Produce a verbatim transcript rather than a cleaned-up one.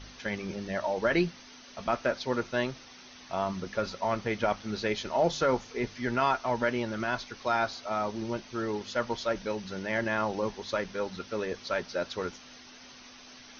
training in there already about that sort of thing, um, because on-page optimization. Also, if you're not already in the master class, uh, we went through several site builds in there now, local site builds, affiliate sites, that sort of thing.